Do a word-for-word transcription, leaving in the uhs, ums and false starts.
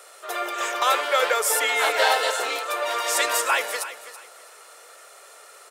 Under the sea, since life is